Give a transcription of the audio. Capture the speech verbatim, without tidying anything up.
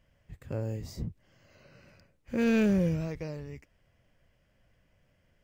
because uh, I gotta